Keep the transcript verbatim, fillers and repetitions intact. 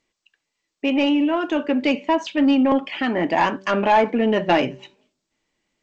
Bu'n aelod o Gymdeithas Frenhinol Canada am rai blynyddoedd.